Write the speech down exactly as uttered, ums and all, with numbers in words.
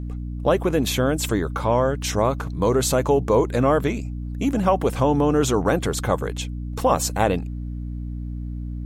Like with insurance for your car, truck, motorcycle, boat, and R V. Even help with homeowners or renters coverage. Plus, add an